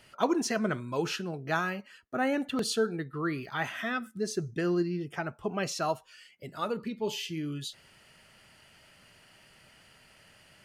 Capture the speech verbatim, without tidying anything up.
I wouldn't say I'm an emotional guy, but I am to a certain degree. I have this ability to kind of put myself in other people's shoes